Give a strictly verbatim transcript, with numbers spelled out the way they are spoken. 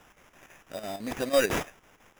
uh, Mister Morris.